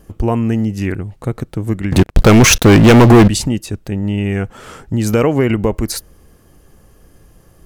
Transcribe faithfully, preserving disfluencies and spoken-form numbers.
План на неделю. Как это выглядит? Потому что я могу объяснить, это не, не здоровое любопытство.